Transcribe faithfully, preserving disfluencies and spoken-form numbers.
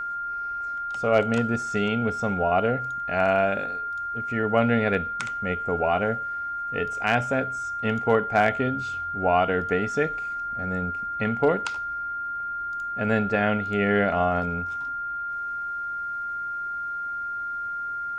So I've made this scene with some water. Uh, if you're wondering how to make the water, it's assets, import package, water basic, and then import. And then down here on